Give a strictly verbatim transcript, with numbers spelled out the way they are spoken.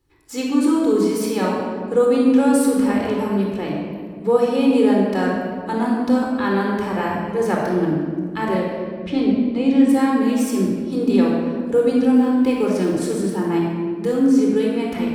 जिगुजौ द'जिसेआव रवीन्द्र सुधा एलबामनिफ्राय 'वो है निरंतर अनन्त आनन्दाधारा' रोजाबदोंमोन आरो फिन नैरोजा नैसिम हिन्दीआव रवीन्द्रनाथ टेगरजों सुजुजानाय दों जिब्रै मेथाइ।